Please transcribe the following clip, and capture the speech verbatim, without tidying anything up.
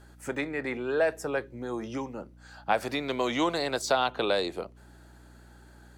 verdiende hij letterlijk miljoenen. Hij verdiende miljoenen in het zakenleven.